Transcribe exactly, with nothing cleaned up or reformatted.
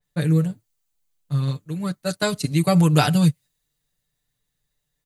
Vậy luôn á. Ờ đúng rồi, tao tao chỉ đi qua một đoạn thôi.